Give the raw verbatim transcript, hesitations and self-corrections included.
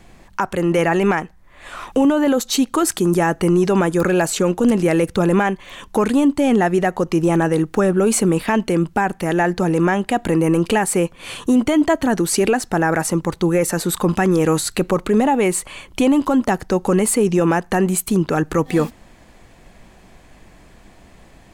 aprender alemán. Uno de los chicos, quien ya ha tenido mayor relación con el dialecto alemán, corriente en la vida cotidiana del pueblo y semejante en parte al alto alemán que aprenden en clase, intenta traducir las palabras en portugués a sus compañeros que por primera vez tienen contacto con ese idioma tan distinto al propio.